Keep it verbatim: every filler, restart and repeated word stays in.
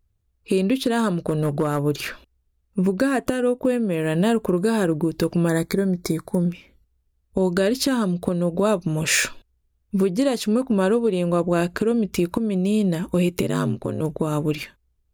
hindukira aha mukono gwa buryo. Vuga ahatari okwemerera narikuruga aha ruguuto kumara kilomita ikumi. Ogarukye aha mukono gwa bumosho. Vugira kimwe kumara oburingwa bwa kilomita ikumi n'ina ohetere aha mukono gwa buryo.